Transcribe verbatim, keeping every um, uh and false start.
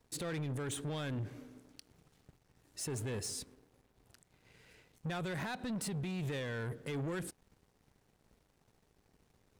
starting in verse one, says this. Now there happened to be there a worthless